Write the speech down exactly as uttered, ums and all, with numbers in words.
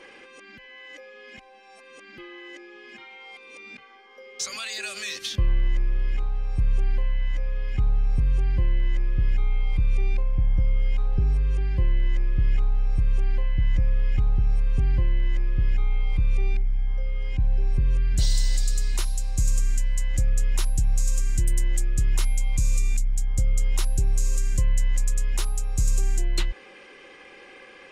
Somebody hit up Mitch.